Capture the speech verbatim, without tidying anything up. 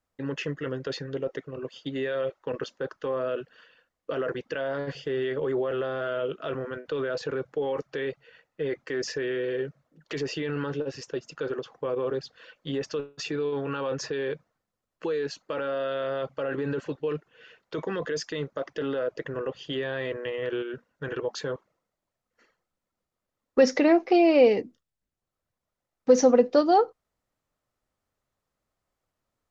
hay mucha implementación de la tecnología con respecto al, al arbitraje o igual al, al momento de hacer deporte, eh, que se, que se siguen más las estadísticas de los jugadores, y esto ha sido un avance pues para, para el bien del fútbol. ¿Tú cómo crees que impacte la tecnología en el, en el boxeo? Pues creo que, pues sobre todo,